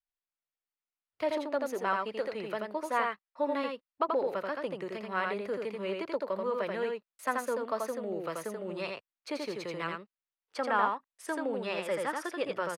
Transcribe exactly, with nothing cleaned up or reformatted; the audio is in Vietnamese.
Theo Trung tâm Dự báo Khí tượng Thủy văn Quốc gia, hôm nay, Bắc Bộ và các tỉnh từ Thanh Hóa đến Thừa Thiên Huế tiếp tục có mưa vài nơi, sáng sớm có sương mù và sương mù nhẹ, trưa chiều trời nắng. Trong đó, sương mù nhẹ rải rác xuất hiện vào